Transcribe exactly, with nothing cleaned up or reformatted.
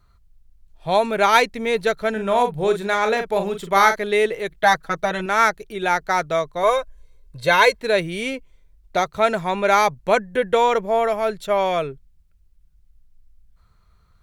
हम रातिमे जखन नव भोजनालय पहुँचबाक लेल एकटा खतरनाक इलाका दऽ कऽ जाइत रही तखन हमरा बड्ड डर भऽ रहल छल।